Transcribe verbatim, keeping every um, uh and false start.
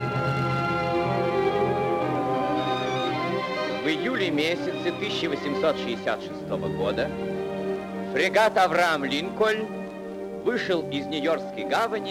В июле месяце тысяча восемьсот шестьдесят шестого года фрегат «Авраам Линкольн» вышел из Нью-Йоркской гавани